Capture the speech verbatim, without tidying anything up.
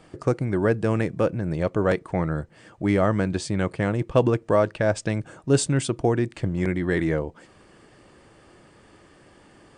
Clicking the red donate button in the upper right corner. We are Mendocino County Public Broadcasting, listener-supported community radio.